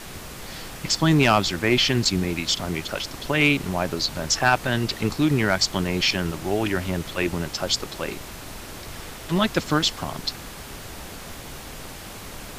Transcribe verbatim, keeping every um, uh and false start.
Explain the observations you made each time you touched the plate and why those events happened. Include in your explanation the role your hand played when it touched the plate. Unlike the first prompt,